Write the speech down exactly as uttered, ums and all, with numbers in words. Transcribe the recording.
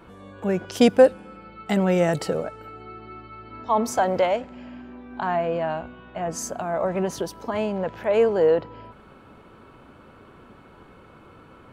We keep it and we add to it. Palm Sunday, I, uh, as our organist was playing the prelude,